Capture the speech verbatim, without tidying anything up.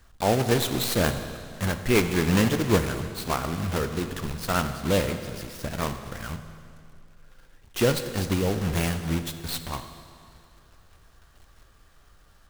All this was settled, and a pig driven into the ground, sliding hurriedly between Simon's legs as he sat on the ground, just as the old man reached the spot.